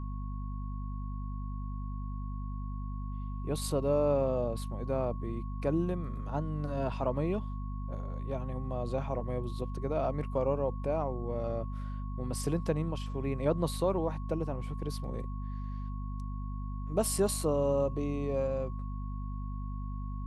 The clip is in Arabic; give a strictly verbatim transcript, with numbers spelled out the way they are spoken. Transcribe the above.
يسا ده اسمه ايه ده؟ بيتكلم عن حرامية. آه، يعني هما زي حرامية بالظبط كده، أمير كرارة وبتاع و- وممثلين تانيين مشهورين، إياد نصار وواحد تالت أنا مش فاكر اسمه ايه. بس يسا بي